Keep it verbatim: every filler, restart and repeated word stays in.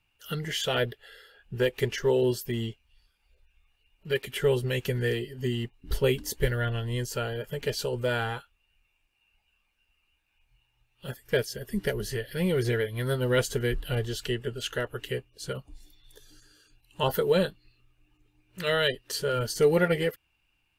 underside that controls the that controls making the the plate spin around on the inside. I think I sold that. I think that's I think that was it. I think it was everything, and then the rest of it I just gave to the scrapper kit. So off it went. All right. Uh, so what did I get?